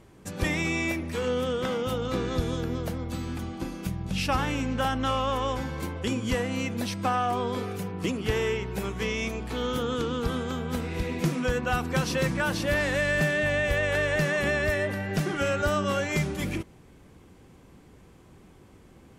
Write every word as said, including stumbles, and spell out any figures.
Scheint da noch in jeden Spalt, in jeden Winkel. Wird auf Kasche, Kasche, will er